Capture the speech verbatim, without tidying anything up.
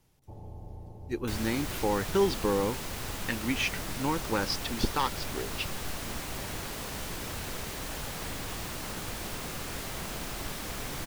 It was named for Hillsborough and reached northwest to Stocksbridge.